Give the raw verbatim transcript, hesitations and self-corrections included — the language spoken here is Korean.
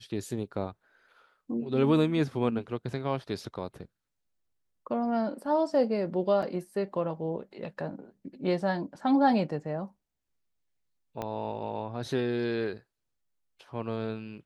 수도 있으니까 뭐 넓은 의미에서 보면은 음, 그렇게 생각할 수도 있을 것 같아. 그러면 사후세계에 뭐가 있을 거라고 약간 예상, 상상이 되세요? 어, 사실 저는